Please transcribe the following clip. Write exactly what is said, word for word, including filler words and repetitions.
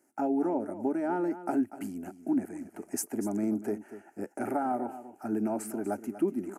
aurora boreale alpina, un evento estremamente eh, raro alle nostre latitudini,